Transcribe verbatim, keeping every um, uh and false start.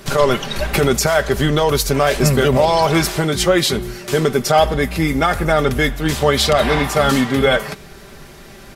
Cullen can attack. If you notice tonight, it's been all his penetration. Him at the top of the key, knocking down the big three-point shot. And anytime you do that,